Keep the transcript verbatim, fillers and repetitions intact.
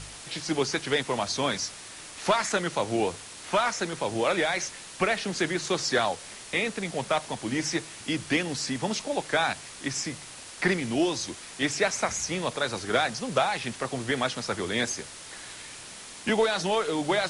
Se você tiver informações, faça-me o favor, faça-me o favor. Aliás, preste um serviço social, entre em contato com a polícia e denuncie. Vamos colocar esse criminoso, esse assassino atrás das grades. Não dá, gente, para conviver mais com essa violência. E o Goiás... O Goiás